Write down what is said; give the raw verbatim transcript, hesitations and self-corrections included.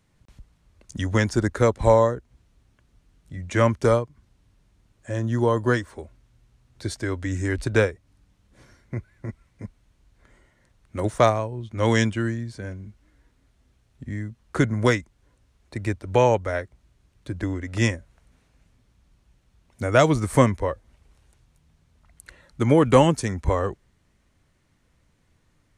You went to the cup hard, you jumped up, and you are grateful to still be here today. No fouls, no injuries, and you couldn't wait to get the ball back to do it again. Now, that was the fun part. The more daunting part